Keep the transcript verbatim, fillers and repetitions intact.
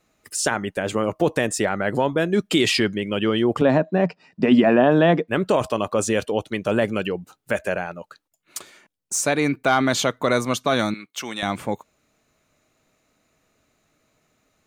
számításban, a potenciál megvan bennük, később még nagyon jók lehetnek, de jelenleg nem tartanak azért ott, mint a legnagyobb veteránok. Szerintem, és akkor ez most nagyon csúnyán fog